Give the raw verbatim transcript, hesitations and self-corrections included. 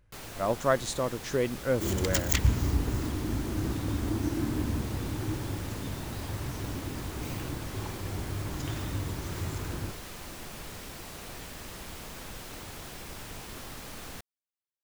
I'll try to start a trade in earthenware.